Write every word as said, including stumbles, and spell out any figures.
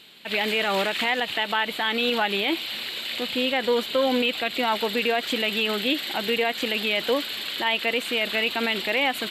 अभी अंधेरा हो रखा है, लगता है बारिश आने ही वाली है। तो ठीक है दोस्तों, उम्मीद करती हूँ आपको वीडियो अच्छी लगी होगी। और वीडियो अच्छी लगी है तो लाइक करें, शेयर करें, कमेंट करें।